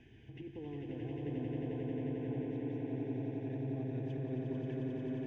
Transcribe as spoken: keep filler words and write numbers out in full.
People over there helping